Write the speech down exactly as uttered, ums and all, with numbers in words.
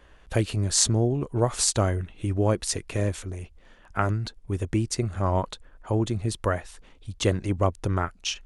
Taking a small, rough stone, he wiped it carefully, and, with a beating heart, holding his breath, he gently rubbed the match.